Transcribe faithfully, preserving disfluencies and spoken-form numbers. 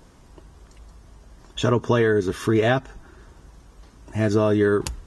Shuttle Player is a free app. It has all your